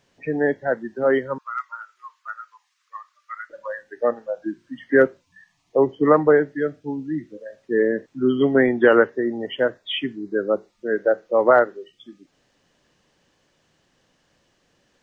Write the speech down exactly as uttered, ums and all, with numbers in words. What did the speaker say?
ممکنه تهدیدهایی هم برای مردم، برای نخبگان، برای نمایندگان مجلس پیش بیاد و اصولا باید بیان توضیح بدن که لزوم این جلسه این نشست چی بوده و دستاوردش چی بوده.